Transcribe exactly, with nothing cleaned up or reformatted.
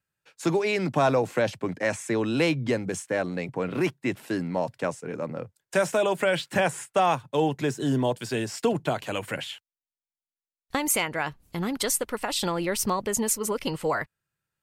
Så gå in på hellofresh punkt se och lägg en beställning på en riktigt fin matkasse redan nu. Testa HelloFresh, testa Oatlys i-mat. Vi säger stort tack HelloFresh. I'm Sandra, and I'm just the professional your small business was looking for.